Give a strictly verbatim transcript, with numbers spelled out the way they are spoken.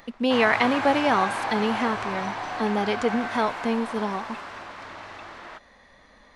make me or anybody else any happier, and that it didn't help things at all.